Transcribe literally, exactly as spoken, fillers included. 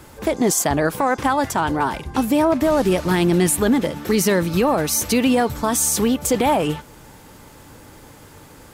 Fitness center for a Peloton ride. Availability at Langham is limited. Reserve your Studio Plus suite today.